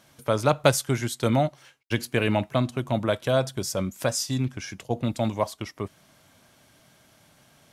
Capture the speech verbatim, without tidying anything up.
phase-là parce que justement, j'expérimente plein de trucs en Black Hat, que ça me fascine, que je suis trop content de voir ce que je peux faire.